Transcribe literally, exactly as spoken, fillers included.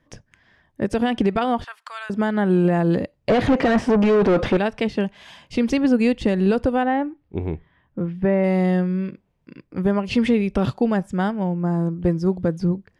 לצורך העניין, כי דיברנו עכשיו כל הזמן על, על איך להיכנס לזוגיות, או תחילת קשר, שימצאים בזוגיות שלא טובה להם, ו... ומרגישים שהתרחקו מעצמם, או מהבן זוג, בת זוג.